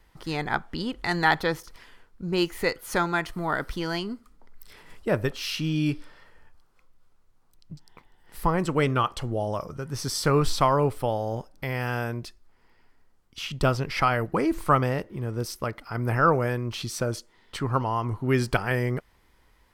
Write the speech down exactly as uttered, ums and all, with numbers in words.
and upbeat, and that just makes it so much more appealing. Yeah, that she finds a way not to wallow, that this is so sorrowful, and she doesn't shy away from it. You know, this, like, I'm the heroine, she says to her mom, who is dying.